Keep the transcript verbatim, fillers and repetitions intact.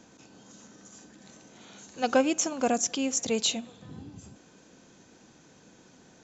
Наговицын городские встречи.